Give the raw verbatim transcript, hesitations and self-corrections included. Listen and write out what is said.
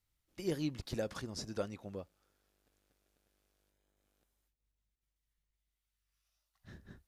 terrible qu'il a pris dans ses deux derniers combats.